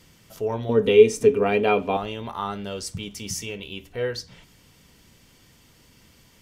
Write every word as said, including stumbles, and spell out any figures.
four more days to grind out volume on those B T C and E T H pairs.